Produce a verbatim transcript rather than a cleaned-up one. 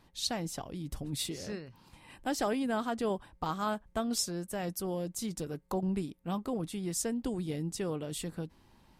单小艺同学。是，那小艺呢，他就把他当时在做记者的功力，然后跟我去也深度研究了薛科